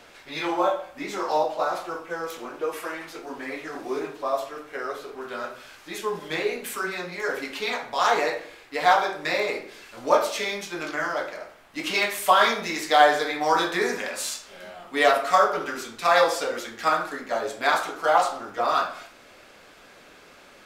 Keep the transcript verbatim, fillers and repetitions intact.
And you know what? These are all plaster of Paris window frames that were made here, wood and plaster of Paris that were done. These were made for him here. If you can't buy it, you have it made. And what's changed in America? You can't find these guys anymore to do this. Yeah. We have carpenters and tile setters and concrete guys. Master craftsmen are gone.